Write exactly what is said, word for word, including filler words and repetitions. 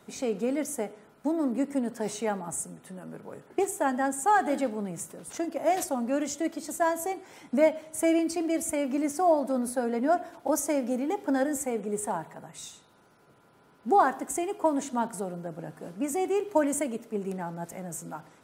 bir şey gelirse bunun yükünü taşıyamazsın bütün ömür boyu. Biz senden sadece bunu istiyoruz. Çünkü en son görüştüğü kişi sensin ve Sevinç'in bir sevgilisi olduğunu söyleniyor. O sevgiliyle Pınar'ın sevgilisi arkadaş. Bu artık seni konuşmak zorunda bırakıyor. Bize değil, polise git, bildiğini anlat en azından.